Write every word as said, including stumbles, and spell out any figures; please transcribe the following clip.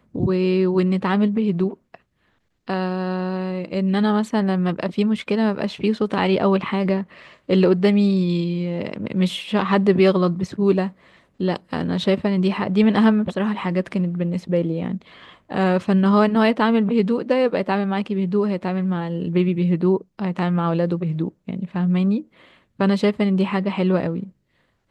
و... وان نتعامل بهدوء. آه ان انا مثلا لما ابقى في مشكله ما بقاش فيه صوت عالي اول حاجه. اللي قدامي مش حد بيغلط بسهوله. لا، انا شايفه ان دي ح... دي من اهم بصراحه الحاجات كانت بالنسبه لي يعني. آه فان هو ان هو يتعامل بهدوء، ده يبقى يتعامل معاكي بهدوء، هيتعامل مع البيبي بهدوء، هيتعامل مع اولاده بهدوء، يعني فاهماني. فانا شايفه ان دي حاجه حلوه قوي.